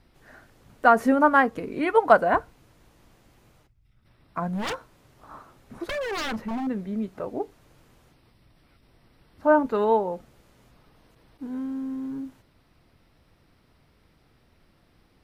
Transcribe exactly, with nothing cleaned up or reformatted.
나 질문 하나 할게. 일본 과자야? 아니야? 포장에만 재밌는 밈이 있다고? 서양 쪽. 음,